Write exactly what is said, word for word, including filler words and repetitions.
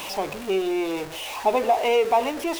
Aquí, a ver, la, eh, Valencia es